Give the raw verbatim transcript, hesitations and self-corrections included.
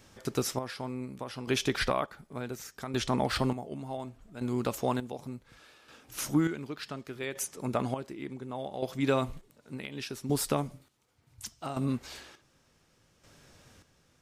Das war schon, war schon richtig stark, weil das kann dich dann auch schon nochmal umhauen, wenn du davor in den Wochen früh in Rückstand gerätst und dann heute eben genau auch wieder ein ähnliches Muster. Ähm,